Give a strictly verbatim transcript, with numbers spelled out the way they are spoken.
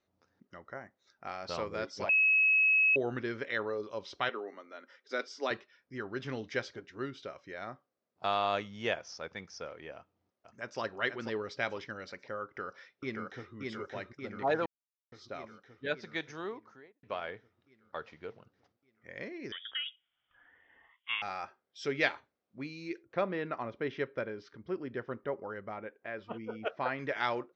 Okay. Uh, so, so that's like formative era of Spider-Woman then. Because that's like the original Jessica Drew stuff, yeah? Uh, yes, I think so, yeah. That's like right that's when like, they were establishing her as a character in cahoots with like the Nick stuff. Jessica Drew, created by Archie Goodwin. Hey. Uh, so yeah, we come in on a spaceship that is completely different. Don't worry about it. As we find out